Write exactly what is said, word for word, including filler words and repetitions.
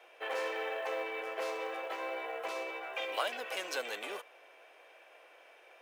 Mind the pins on the new